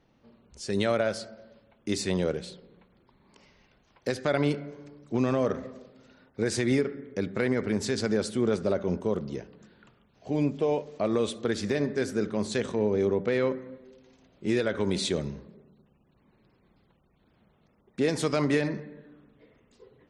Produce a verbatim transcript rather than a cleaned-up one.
Señoras y señores, es para mí un honor recibir el Premio Princesa de Asturias de la Concordia, junto a los presidentes del Consejo Europeo y de la Comisión. Pienso también